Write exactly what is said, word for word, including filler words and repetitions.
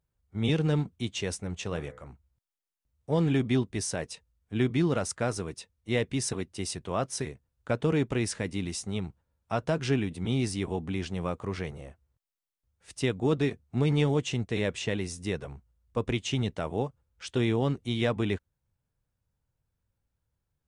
мирным и честным человеком. Он любил писать, любил рассказывать и описывать те ситуации, которые происходили с ним, а также людьми из его ближнего окружения. В те годы мы не очень-то и общались с дедом, по причине того, что и он, и я были